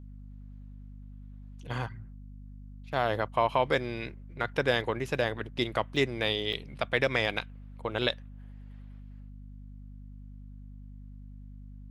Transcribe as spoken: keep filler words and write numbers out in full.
อ่าใช่ครับเขาเขาเป็นนักแสดงคนที่แสดงเป็นกรีนก็อบลินในสไปเดอร์แมนอ่ะคนนั้นแหละ